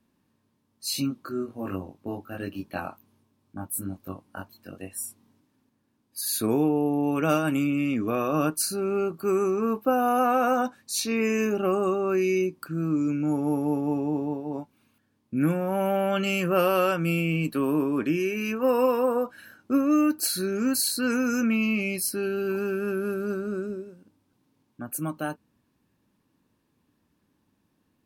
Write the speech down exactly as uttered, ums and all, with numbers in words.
真空フォローボーカルギター松本明人です。空にはつくば白い雲、野には緑を映す水。松本